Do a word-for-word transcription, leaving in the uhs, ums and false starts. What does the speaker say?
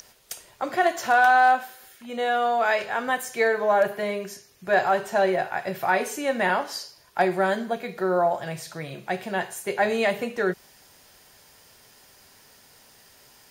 I'm kind of tough, you know, I, I'm not scared of a lot of things, but I'll tell you, if I see a mouse, I run like a girl and I scream. I cannot stay. I mean, I think there are